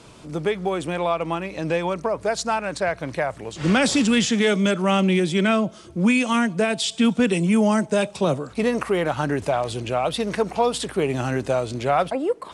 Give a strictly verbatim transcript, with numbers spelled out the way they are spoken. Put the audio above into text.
The big boys made a lot of money, and they went broke. That's not an attack on capitalism. The message we should give Mitt Romney is, you know, we aren't that stupid, and you aren't that clever. He didn't create one hundred thousand jobs. He didn't come close to creating one hundred thousand jobs. Are you